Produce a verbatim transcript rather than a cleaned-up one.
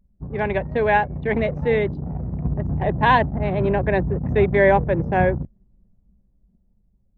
you've only got two out during that surge, it's, it's hard, and you're not going to succeed very often. So